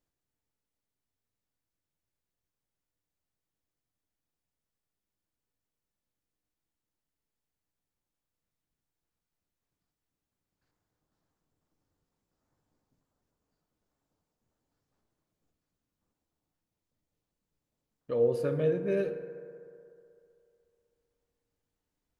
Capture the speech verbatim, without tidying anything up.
Ya O S M'de de